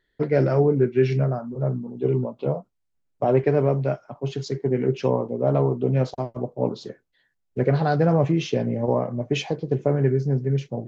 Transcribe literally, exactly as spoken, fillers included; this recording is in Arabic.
برجع الاول للريجنال عندنا المدير المنطقه، بعد كده ببدا اخش في سكه الاتش ار ده, ده لو الدنيا صعبه خالص يعني. لكن احنا عندنا ما فيش يعني، هو ما فيش حته الفاميلي بيزنس دي مش موجوده.